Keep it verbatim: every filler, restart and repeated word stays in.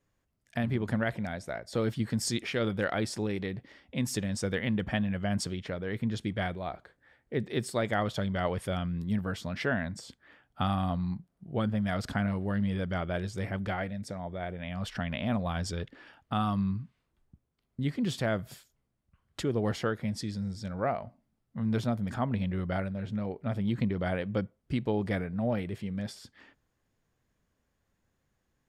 And people can recognize that. So if you can see, show that they're isolated incidents, that they're independent events of each other, it can just be bad luck. It, it's like I was talking about with um, universal insurance. Um, one thing that was kind of worrying me about that is they have guidance and all that, and analysts trying to analyze it. Um, you can just have two of the worst hurricane seasons in a row. I mean, there's nothing the company can do about it, and there's no nothing you can do about it. But people get annoyed if you miss